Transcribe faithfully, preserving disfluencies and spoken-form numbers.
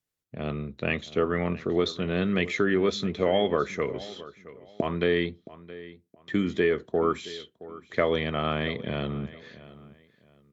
And thanks to everyone for listening in. Make sure you listen to all of our shows. Monday, Tuesday, of course, Kelly and I, and